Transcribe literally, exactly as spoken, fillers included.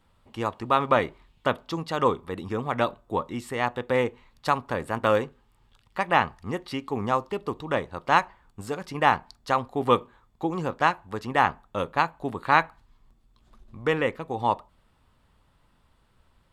Kỳ họp thứ ba mươi bảy tập trung trao đổi về định hướng hoạt động của i xê a pê pê trong thời gian tới. Các đảng nhất trí cùng nhau tiếp tục thúc đẩy hợp tác giữa các chính đảng trong khu vực cũng như hợp tác với chính đảng ở các khu vực khác. Bên lề các cuộc họp,